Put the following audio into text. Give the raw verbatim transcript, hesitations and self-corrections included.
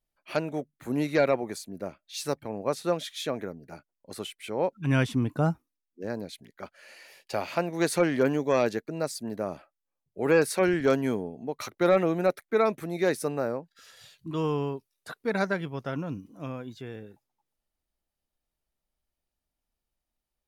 한국 분위기 알아보겠습니다. 시사평론가 서정식 씨 연결합니다. 어서 오십시오. 안녕하십니까? 네, 안녕하십니까. 자, 한국의 설 연휴가 이제 끝났습니다. 올해 설 연휴 뭐 각별한 의미나 특별한 분위기가 있었나요? 뭐 특별하다기보다는 어 이제